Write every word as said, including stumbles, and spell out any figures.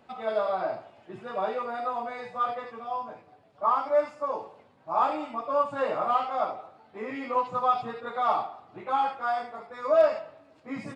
किया जा रहा है। इसलिए भाइयों बहनों, हमें इस बार के चुनाव में कांग्रेस को भारी मतों से हराकर टिहरी लोकसभा क्षेत्र का रिकॉर्ड कायम करते हुए तीसरी